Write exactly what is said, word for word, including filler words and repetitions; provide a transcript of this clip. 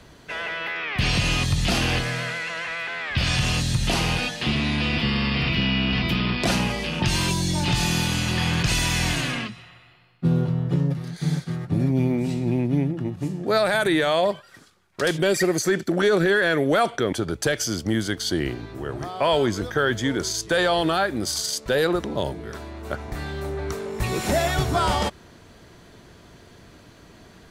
Well, howdy, y'all. Ray Benson of Asleep at the Wheel here, and welcome to the Texas music scene, where we always encourage you to stay all night and stay a little longer.